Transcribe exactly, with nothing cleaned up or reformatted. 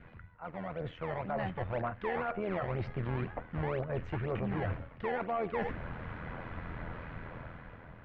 Ακόμα περισσότερο κάνω στο χώμα. Και να... Τι είναι η αγωνιστική μου έτσι, φιλοσοφία. Και να πάω και